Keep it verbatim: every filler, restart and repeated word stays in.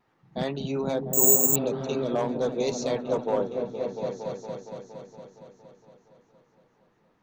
And you have told me nothing along the way, said the boy.